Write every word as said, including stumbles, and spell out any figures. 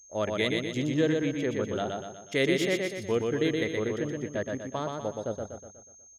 Organic ginger टीचे बदला CherishX birthday decoration किटाचीं पांच बॉक्सां घाल.